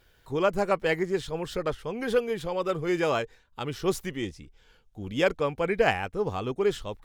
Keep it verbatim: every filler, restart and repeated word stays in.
খোলা থাকা প্যাকেজের সমস্যাটা সঙ্গে সঙ্গেই সমাধান হয়ে যাওয়ায় আমি স্বস্তি পেয়েছি। কুরিয়ার কোম্পানিটা এত ভালো করে সব